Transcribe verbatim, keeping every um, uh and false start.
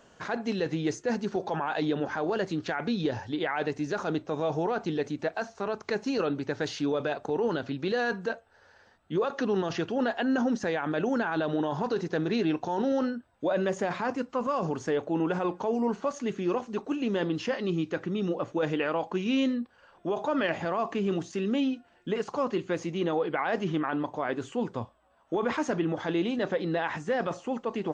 التحدي الذي يستهدف قمع أي محاولة شعبية لإعادة زخم التظاهرات التي تأثرت كثيرا بتفشي وباء كورونا في البلاد، يؤكد الناشطون أنهم سيعملون على مناهضة تمرير القانون، وأن ساحات التظاهر سيكون لها القول الفصل في رفض كل ما من شأنه تكميم أفواه العراقيين وقمع حراكهم السلمي لإسقاط الفاسدين وإبعادهم عن مقاعد السلطة. وبحسب المحللين فإن أحزاب السلطة